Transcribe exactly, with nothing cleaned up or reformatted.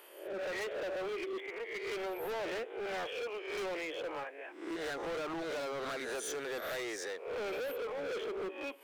la resta che non vuole una soluzione in Somalia. È ancora lunga la normalizzazione del paese? È molto lunga soprattutto